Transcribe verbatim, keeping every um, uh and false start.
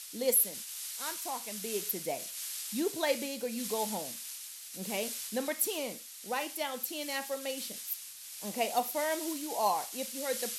Listen, I'm talking big today. You play big or you go home. Okay. Number ten, write down ten affirmations. Okay. Affirm who you are. If you heard the